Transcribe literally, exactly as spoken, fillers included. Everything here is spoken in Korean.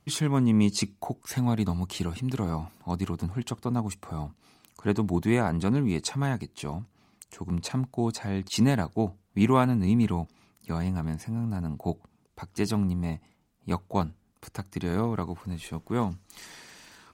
실버님이 집콕 생활이 너무 길어 힘들어요. 어디로든 훌쩍 떠나고 싶어요. 그래도 모두의 안전을 위해 참아야겠죠. 조금 참고 잘 지내라고 위로하는 의미로 여행하면 생각나는 곡 박재정님의 여권 부탁드려요 라고 보내주셨고요.